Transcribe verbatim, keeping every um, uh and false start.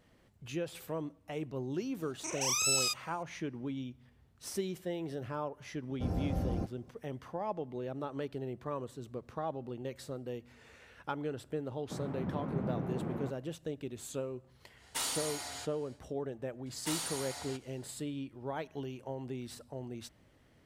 just from a believer standpoint, how should we see things and how should we view things? And, and probably, I'm not making any promises, but probably next Sunday, I'm going to spend the whole Sunday talking about this, because I just think it is so, so, so important that we see correctly and see rightly on these, on these